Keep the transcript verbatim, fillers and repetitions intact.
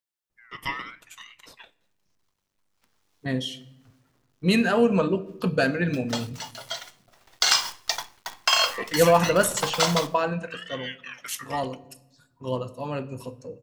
ماشي. مين أول من لقب بأمير المؤمنين؟ إجابة واحدة بس عشان هم الأربعة اللي أنت تختارهم. غلط. غلط، عمر بن الخطاب.